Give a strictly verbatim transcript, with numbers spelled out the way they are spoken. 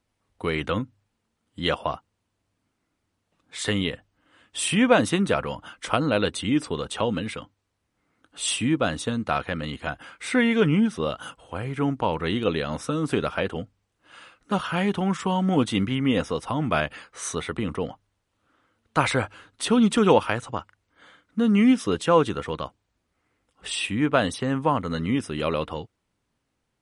鬼灯，夜话。深夜，徐半仙家中传来了急促的敲门声。徐半仙打开门一看，是一个女子怀中抱着一个两三岁的孩童。那孩童双目紧闭，面色苍白，似是病重啊。大师，求你救救我孩子吧。那女子焦急地说道。徐半仙望着那女子摇摇头。